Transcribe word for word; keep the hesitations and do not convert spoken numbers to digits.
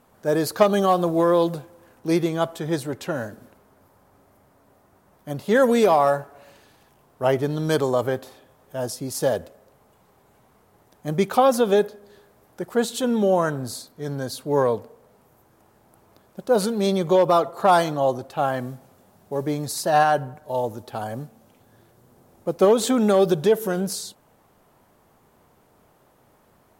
that is coming on the world leading up to his return. And here we are, right in the middle of it, as he said. And because of it, the Christian mourns in this world. That doesn't mean you go about crying all the time or being sad all the time. But those who know the difference